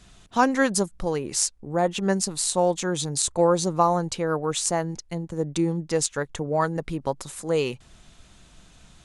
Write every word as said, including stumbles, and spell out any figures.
Hundreds of police, regiments of soldiers, and scores of volunteers were sent into the doomed district to warn the people to flee.